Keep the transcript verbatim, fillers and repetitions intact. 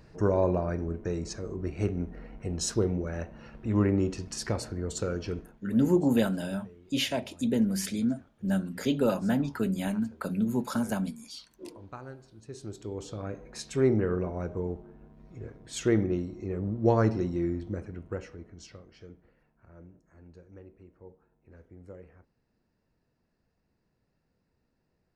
bra line would be, so it would be hidden in swimwear. But you really need to discuss with your surgeon. Le nouveau gouverneur, Ishaq Ibn Muslim, nomme Grigor Mamikonian comme nouveau prince d'Arménie. On balance, latissimus dorsi, extremely reliable, you know, extremely, you know, widely used method of breast reconstruction, um, and uh, many people, you know, have been very happy.